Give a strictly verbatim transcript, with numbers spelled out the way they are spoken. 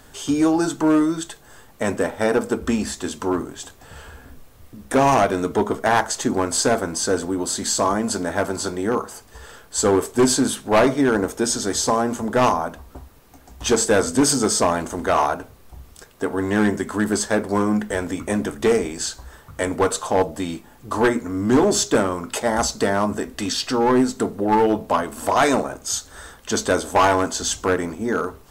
heel is bruised and the head of the beast is bruised. God in the book of Acts two one seven says we will see signs in the heavens and the earth. So if this is right here, and if this is a sign from God, just as this is a sign from God, that we're nearing the grievous head wound and the end of days, and what's called the great millstone cast down that destroys the world by violence, just as violence is spreading here,